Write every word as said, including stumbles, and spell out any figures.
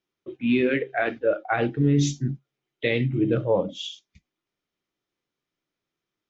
appeared at the alchemist's tent with a horse.